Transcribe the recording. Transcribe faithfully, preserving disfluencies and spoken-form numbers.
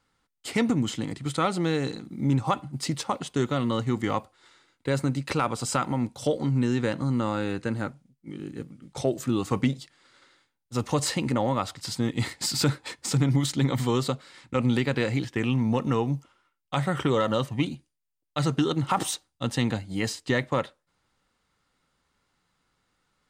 kæmpe muslinger. De er på størrelse med min hånd, ti tolv stykker eller noget, hæver vi op. Det er sådan, at de klapper sig sammen om krogen nede i vandet, når øh, den her øh, krog flyder forbi. Altså prøv at tænke en overraskelse, sådan, så, sådan en musling har fået sig, når den ligger der helt stille, munden åben, og så kløver der noget forbi, og så bider den haps, og tænker, yes, jackpot.